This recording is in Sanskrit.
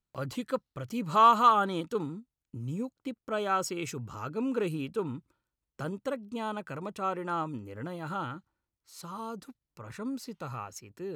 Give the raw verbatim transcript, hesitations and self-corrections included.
अधिकप्रतिभाः आनेतुं नियुक्तिप्रयासेषु भागं ग्रहीतुं तन्त्रज्ञानकर्मचारिणां निर्णयः साधु प्रशंसितः आसीत्।